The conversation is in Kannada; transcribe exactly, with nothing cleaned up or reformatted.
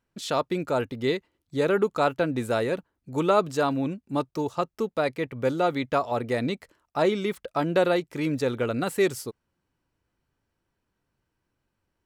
ಶಾಪಿಂಗ್ ಕಾರ್ಟಿಗೆ, ಎರಡು ಕಾರ್ಟನ್ ಡಿಸೈ಼ರ್, ಗುಲಾಬ್ ಜಾಮೂನ್ ಮತ್ತು ಹತ್ತು ಪ್ಯಾಕೆಟ್ ಬೆಲ್ಲ wheat organic, eyelift under eye cream gel ಗಳನ್ನ ಸೇರ್ಸು.